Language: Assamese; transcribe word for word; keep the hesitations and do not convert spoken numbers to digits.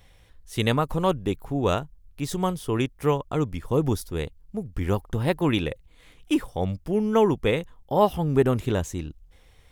চিনেমাখনত দেখুওৱা কিছুমান চৰিত্ৰ আৰু বিষয়বস্তুৱে মোক বিৰক্তহে কৰিলে। ই সম্পূৰ্ণৰূপে অসংবেদনশীল আছিল।